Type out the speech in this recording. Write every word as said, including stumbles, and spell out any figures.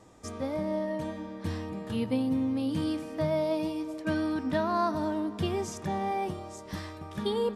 There, giving me faith through darkest days, keep